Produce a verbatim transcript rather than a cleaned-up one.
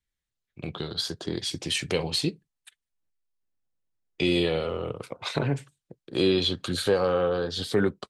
Donc euh, c'était c'était super aussi. Et euh, et j'ai pu faire euh, j'ai fait le